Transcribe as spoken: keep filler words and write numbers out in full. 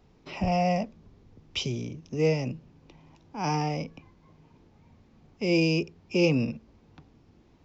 Happy then I am